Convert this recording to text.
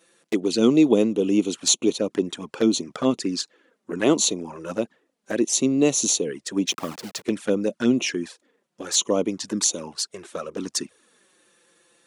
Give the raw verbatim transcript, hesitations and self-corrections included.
It was only when believers were split up into opposing parties, renouncing one another, that it seemed necessary to each party to confirm their own truth by ascribing to themselves infallibility.